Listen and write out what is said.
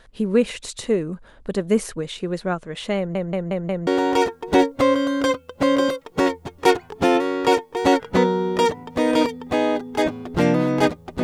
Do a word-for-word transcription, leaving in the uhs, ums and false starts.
He wished too, but of this wish he was rather ashamed.